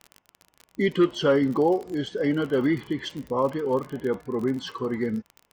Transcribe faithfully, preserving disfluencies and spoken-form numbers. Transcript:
Ituzaingó ist einer der wichtigsten Badeorte der Provinz Coriente.